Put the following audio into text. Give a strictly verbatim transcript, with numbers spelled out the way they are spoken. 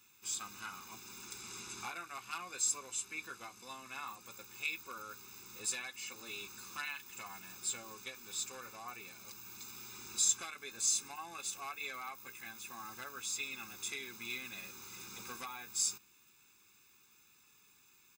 somehow. I don't know how this little speaker got blown out, but the paper is actually cracked on it, so we're getting distorted audio. This has got to be the smallest audio output transformer I've ever seen on a tube unit. It provides